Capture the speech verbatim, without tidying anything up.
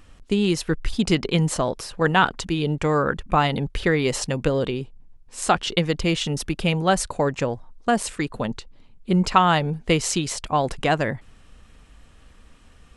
These repeated insults were not to be endured by an imperious nobility. Such invitations became less cordial, less frequent. In time, they ceased altogether.